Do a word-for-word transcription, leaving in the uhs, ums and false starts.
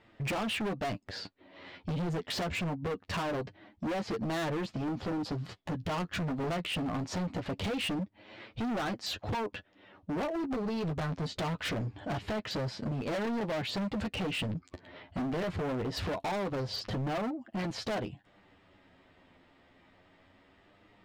Joshua Banks, in his exceptional book titled Yes, It Matters, The Influence of the Doctrine of Election on Sanctification, he writes, quote, "What we believe about this doctrine affects us in the area of our sanctification, and therefore is for all of us to know and study."